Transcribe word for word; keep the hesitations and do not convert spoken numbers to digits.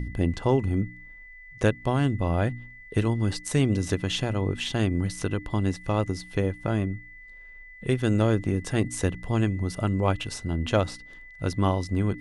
Ben told him that by and by it almost seemed as if a shadow of shame rested upon his father's fair fame, even though the attaint set upon him was unrighteous and unjust, as Miles knew it